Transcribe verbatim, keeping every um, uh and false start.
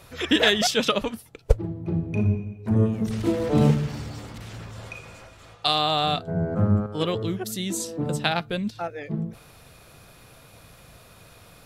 Yeah, you should have. Uh, little oopsies has happened.